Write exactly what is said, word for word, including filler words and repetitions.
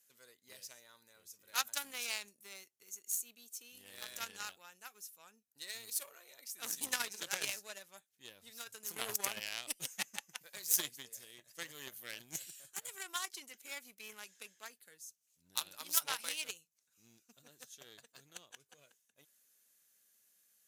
Yes, yes, I am now. Yes, yeah. I've done the um the is it the C B T? Yeah, I've done yeah. that one. That was fun. Yeah, it's alright actually. Oh, no, I did that. Yeah, whatever. Yeah, you've not done the real one. C B T. Bring all your friends. I never imagined a pair of you being like big bikers. No. I'm, I'm You're not that biker. hairy. Mm, that's true. We're not. We're quite.